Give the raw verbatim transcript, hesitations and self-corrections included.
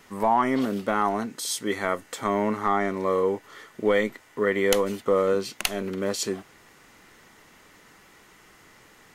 volume and balance, we have tone, high and low, wake, radio and buzz, and message